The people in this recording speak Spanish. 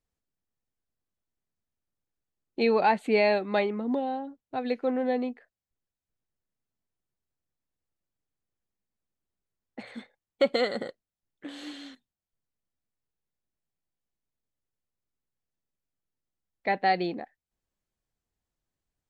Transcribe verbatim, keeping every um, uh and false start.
Y hacía, my mamá, hablé con una nica. Catarina.